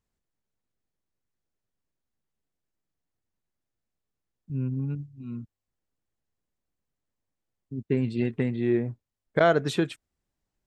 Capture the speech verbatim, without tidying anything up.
Hum, entendi, entendi. Cara, deixa eu te